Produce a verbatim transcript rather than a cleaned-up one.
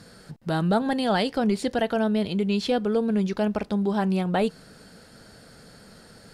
Bambang menilai kondisi perekonomian Indonesia belum menunjukkan pertumbuhan yang baik.